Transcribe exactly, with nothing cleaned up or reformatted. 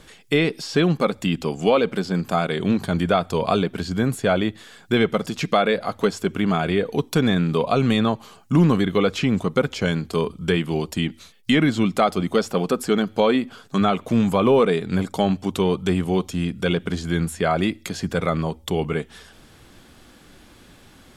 E se un partito vuole presentare un candidato alle presidenziali, deve partecipare a queste primarie ottenendo almeno l'uno virgola cinque per cento dei voti. Il risultato di questa votazione poi non ha alcun valore nel computo dei voti delle presidenziali che si terranno a ottobre.